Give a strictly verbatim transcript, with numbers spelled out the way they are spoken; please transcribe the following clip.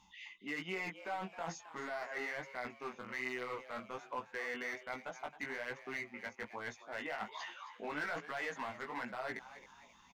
Y allí hay tantas playas, tantos ríos, tantos hoteles, tantas actividades turísticas que puedes hacer allá. Una de las playas más recomendadas